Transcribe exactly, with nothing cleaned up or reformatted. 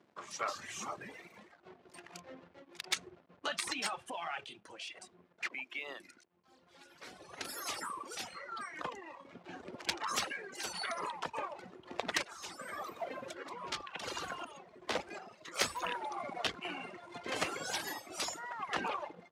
Very funny. Let's see how far I can push it. Begin.